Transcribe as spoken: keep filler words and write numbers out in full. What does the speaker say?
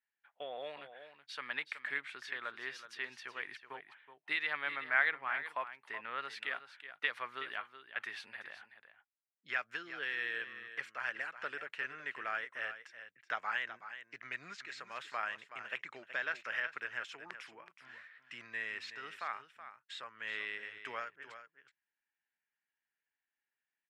over årene, som man ikke kan købe sig til eller læse til en teoretisk bog. Det er det her med, at man mærker det på egen krop. Det er noget, der sker. Derfor ved jeg, at det er sådan her, det er. Jeg ved, øh, efter at have lært dig lidt at kende, Nikolaj, at der var en, et menneske, som også var en, en rigtig god ballast at have på den her solotur. Din øh, stedfar, som øh, du har... Du har